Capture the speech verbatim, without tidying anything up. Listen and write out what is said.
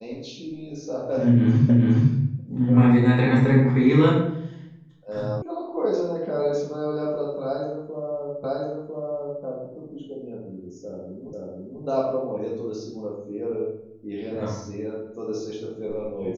sabe? Uhum, uhum. Uma vida mais tranquila. Aquela coisa, né, cara? Aí você vai olhar pra trás e vai falar, trás e vai falar, cara, o que que eu fiz com a minha vida, sabe? Não, sabe? Não dá pra morrer toda segunda-feira e Não. renascer toda sexta-feira à noite.